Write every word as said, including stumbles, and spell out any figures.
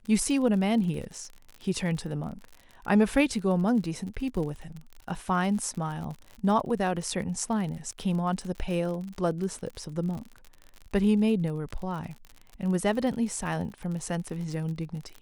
You see what a man he is." He turned to the monk. "I'm afraid to go among decent people with him." A fine smile, not without a certain slyness, came onto the pale, bloodless lips of the monk, but he made no reply, and was evidently silent from a sense of his own dignity.